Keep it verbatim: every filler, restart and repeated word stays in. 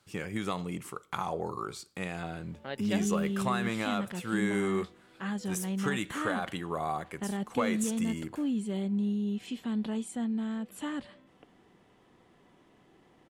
you know, he was on lead for hours, and he's like climbing up through this pretty crappy rock. It's quite steep.